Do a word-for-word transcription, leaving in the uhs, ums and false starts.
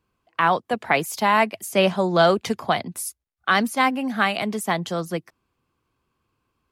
out the price tag, say hello to Quince. I'm snagging high-end essentials like